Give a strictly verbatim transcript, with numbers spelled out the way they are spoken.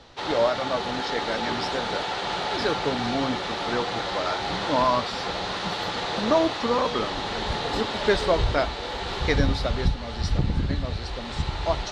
Que hora nós vamos chegar em Amsterdã? Mas eu estou muito preocupado. Nossa, no problem. E o pessoal que está querendo saber se nós estamos bem, nós estamos ótimos.